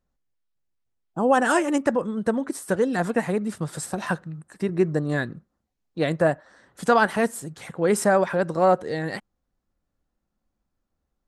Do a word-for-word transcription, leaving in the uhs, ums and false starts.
هو انا اه يعني انت ب... انت ممكن تستغل على فكره الحاجات دي في في صالحك كتير جدا يعني. يعني انت في طبعا حاجات كويسه وحاجات غلط يعني.